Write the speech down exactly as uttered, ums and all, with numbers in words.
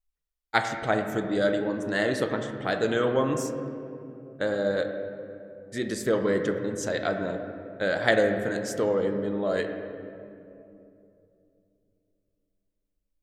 actually playing through the early ones now, so I can actually play the newer ones. Uh, it just feels weird jumping in, say, I don't know, uh, Halo Infinite story and being like,